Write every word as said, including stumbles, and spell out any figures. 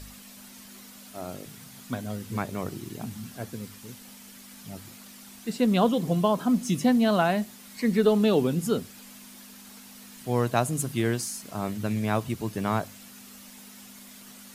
呃 minority minority 一样 ethnically。这些苗族同胞，他们几千年来甚至都没有文字。For thousands of years, um, the Miao people did not